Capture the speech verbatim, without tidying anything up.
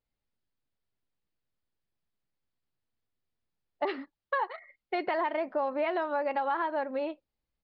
Si te la recomiendo porque no vas a dormir.